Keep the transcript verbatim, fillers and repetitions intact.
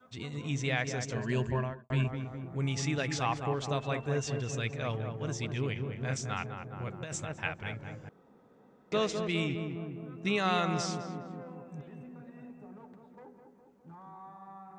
easy access to real pornography. When you see like softcore stuff like this, you're just like, oh, well, what is he doing? That's not what. That's not happening. It's supposed to be Theon's